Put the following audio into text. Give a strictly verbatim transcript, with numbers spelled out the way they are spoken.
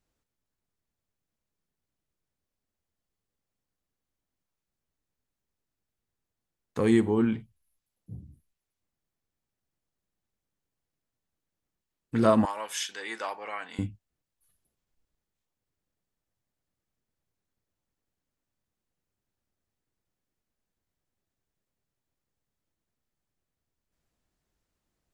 طيب قول لي. لا معرفش ده ايه، ده عبارة عن ايه؟